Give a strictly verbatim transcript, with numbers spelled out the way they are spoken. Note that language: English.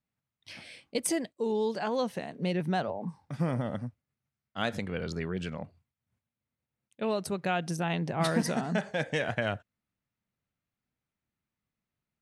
It's an old elephant made of metal. I think of it as the original. Well, it's what God designed ours on. yeah, yeah.